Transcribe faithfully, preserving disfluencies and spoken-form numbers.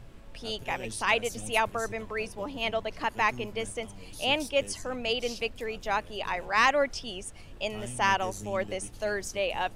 peak. I'm excited to see how Bourbon Breeze will handle the cutback in distance and gets her maiden victory. Jockey Irad Ortiz in the saddle for this Thursday of